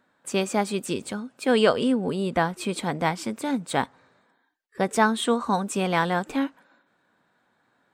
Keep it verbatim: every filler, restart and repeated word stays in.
接下去几周就有意无意的去传达室转转，和张叔、红杰聊聊天。